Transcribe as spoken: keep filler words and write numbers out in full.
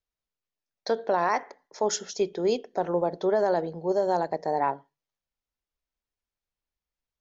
Tot plegat fou substituït per l'obertura de l'avinguda de la Catedral.